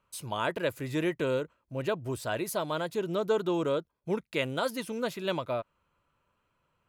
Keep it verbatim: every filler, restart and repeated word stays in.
Smart refrigerator म्हज्या भुसारी सामानाचेर नदर दवरत म्हूण केन्नाच दिसूंक नाशिल्लें म्हाका.